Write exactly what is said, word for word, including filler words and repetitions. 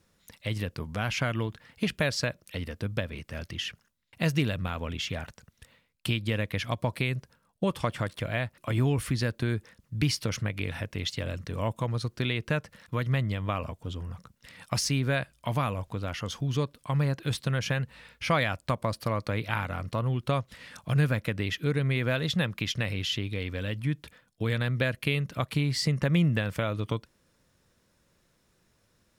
Egyre több vásárlót, és persze egyre több bevételt is. Ez dilemmával is járt. Két gyerekes apaként ott hagyhatja-e a jól fizető, biztos megélhetést jelentő alkalmazotti létet, vagy menjen vállalkozónak. A szíve a vállalkozáshoz húzott, amelyet ösztönösen saját tapasztalatai árán tanulta, a növekedés örömével és nem kis nehézségeivel együtt, olyan emberként, aki szinte minden feladatot